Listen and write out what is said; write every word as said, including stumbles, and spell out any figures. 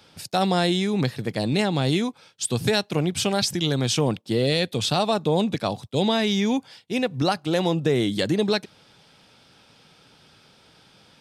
επτά Μαΐου μέχρι δεκαεννέα Μαΐου στο Θέατρο Νύψωνα στη Λεμεσόν. Και το Σάββατο δεκαοκτώ Μαΐου είναι Black Lemon Day. Γιατί είναι Black...